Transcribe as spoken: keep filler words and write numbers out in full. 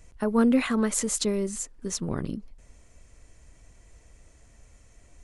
I wonder how my sister is this morning.